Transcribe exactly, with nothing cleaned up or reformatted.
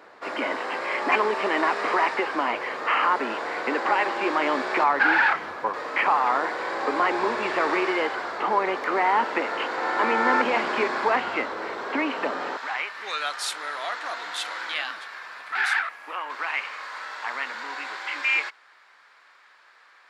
Against. Not only can I not practice my hobby in the privacy of my own garden or car, but my movies are rated as pornographic. I mean, let me ask you a question. Three stones, right? Well, that's where our problem started. Yeah. The producer. Well, right. I ran a movie with two chicks.